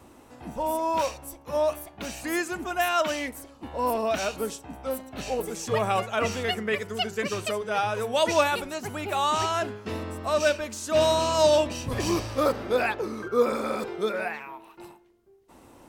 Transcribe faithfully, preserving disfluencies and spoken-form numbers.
Oh, oh, the season finale. Oh, at the, the oh the Shore House. I don't think I can make it through this intro. So, uh, what will happen this week on Olympic Shore?